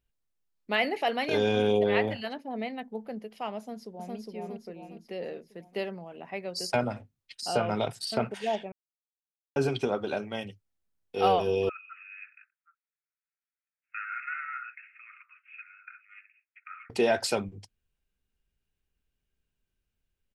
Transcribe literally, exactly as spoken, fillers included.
مع ان في المانيا مثلا الجامعات آه، اللي انا فاهماه انك ممكن تدفع مثلا سبعمية يورو في الت... في الترم ولا حاجه وتدخل. السنة السنة اه لا، في السنه السنة كلها كمان. لازم تبقى بالألماني. اه آه، ايه أكسب.